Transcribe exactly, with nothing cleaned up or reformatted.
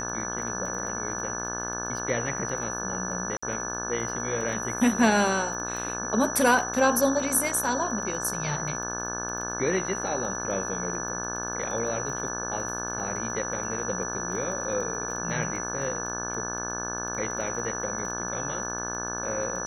ülkemiz var yani, o yüzden hiçbir yerden kaçamazsın ondan. Depremde yaşamayı öğreneceksin. Ama Tra- Trabzon'da Rize sağlam mı diyorsun yani? Görece sağlam Trabzon ve Rize. Ya oralarda çok az tarihi depremlere de bakılıyor. Ee, neredeyse çok kayıtlarda deprem yok gibi ama e,